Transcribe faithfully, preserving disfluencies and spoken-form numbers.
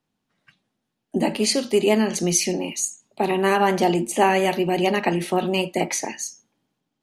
D'aquí sortirien els missioners, per anar a evangelitzar i arribarien a Califòrnia i Texas.